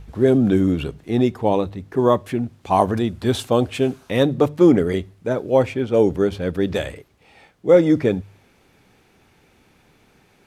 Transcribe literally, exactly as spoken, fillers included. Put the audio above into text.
Grim news of inequality, corruption, poverty, dysfunction, and buffoonery that washes over us every day. Well, you can